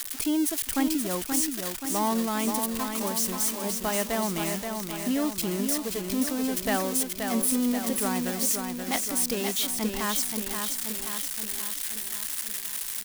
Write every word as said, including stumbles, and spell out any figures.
Teams of twenty yokes, long lines of pack horses led by a bell mare, mule teams with a tinkling of bells and singing of the drivers, met the stage and passed.